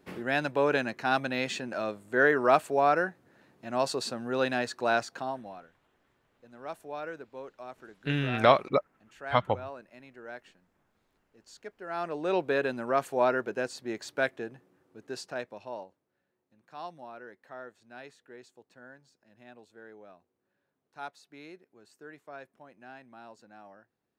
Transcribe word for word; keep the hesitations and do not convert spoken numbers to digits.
We ran the boat in a combination of very rough water and also some really nice glass calm water. In the rough water, the boat offered a good mm, ride no, and tracked well in any direction. It skipped around a little bit in the rough water, but that's to be expected with this type of hull. In calm water, it carves nice, graceful turns and handles very well. Top speed was thirty-five point nine miles an hour,